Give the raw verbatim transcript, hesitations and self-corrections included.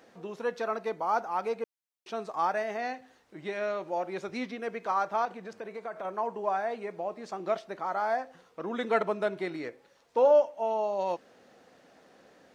दूसरे चरण के बाद आगे के इलेक्शंस आ रहे हैं, ये और ये सतीश जी ने भी कहा था कि जिस तरीके का टर्नआउट हुआ है ये बहुत ही संघर्ष दिखा रहा है रूलिंग गठबंधन के लिए। तो